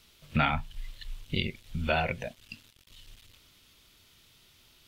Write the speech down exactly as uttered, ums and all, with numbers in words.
Nej, i världen.